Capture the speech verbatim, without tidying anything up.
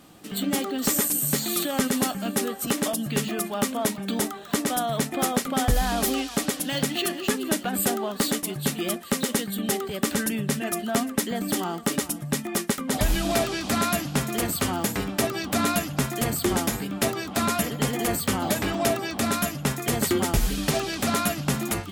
Tu n'es que seulement un petit homme que je vois partout, par, par, par la rue. Mais je, je ne veux pas savoir ce que tu es, ce que tu n'étais plus. Maintenant, laisse-moi entrer. Laisse-moi entrer. Laisse-moi entrer. Laisse-moi entrer. Laisse-moi entrer.